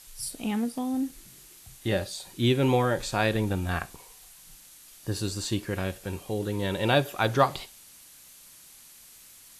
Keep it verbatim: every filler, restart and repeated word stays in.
It's Amazon? Yes, even more exciting than that. This is the secret I've been holding in, and I've I've dropped